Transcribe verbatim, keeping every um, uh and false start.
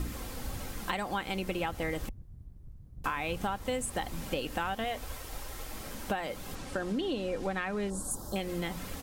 I don't want anybody out there to think I thought this, that they thought it. But for me, when I was in